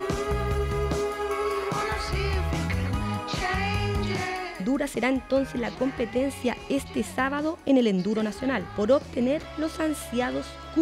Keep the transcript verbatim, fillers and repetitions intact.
Dura será entonces la competencia este sábado en el Enduro Nacional por obtener los ansiados